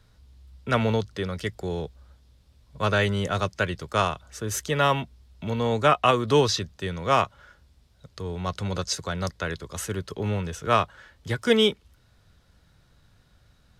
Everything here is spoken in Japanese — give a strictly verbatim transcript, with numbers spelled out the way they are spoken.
なものっていうのは結構話題に上がったりとか、そういう好きなものが合う同士っていうのがあと、まあ、友達とかになったりとかすると思うんですが、逆に